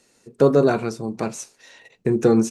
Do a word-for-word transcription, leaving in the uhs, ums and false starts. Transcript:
Toda la razón, parce. Entonces,